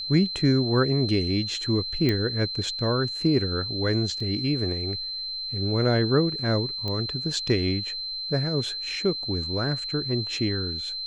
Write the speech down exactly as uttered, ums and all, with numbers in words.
We two were engaged to appear at the Star Theatre Wednesday evening, and when I rode out onto the stage, the house shook with laughter and cheers.